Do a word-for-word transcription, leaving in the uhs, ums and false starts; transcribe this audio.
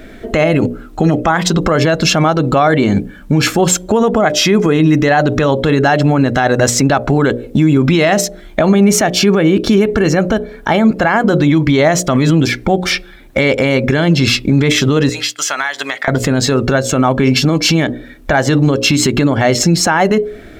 Ethereum como parte do projeto chamado Guardian, um esforço colaborativo aí liderado pela autoridade monetária da Singapura e o U B S. É uma iniciativa aí que representa a entrada do U B S, talvez um dos poucos é, é, grandes investidores institucionais do mercado financeiro tradicional que a gente não tinha trazido notícia aqui no Hedge Insider.